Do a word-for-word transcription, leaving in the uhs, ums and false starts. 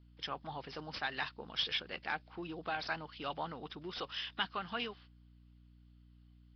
حجاب محافظ مسلح گماشته شده در کوی و برزن و خیابان و اتوبوس و مکانهای